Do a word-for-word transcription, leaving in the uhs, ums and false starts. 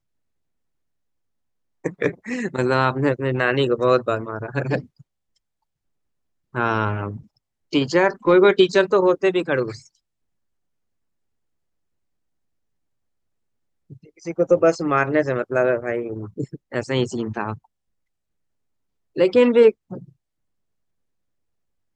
मतलब आपने अपनी नानी को बहुत बार मारा है। हाँ। टीचर, कोई कोई टीचर तो होते भी खड़ूस। किसी किसी को तो बस मारने से मतलब है भाई। ऐसा ही सीन था। लेकिन भी